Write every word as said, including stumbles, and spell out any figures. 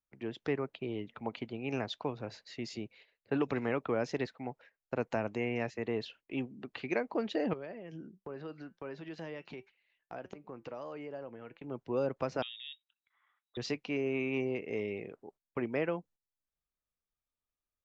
Yo espero a que como que lleguen las cosas, sí, sí. Entonces lo primero que voy a hacer es como tratar de hacer eso. Y qué gran consejo, ¿eh? El- Por eso, por eso yo sabía que haberte encontrado hoy era lo mejor que me pudo haber pasado. Yo sé que eh, primero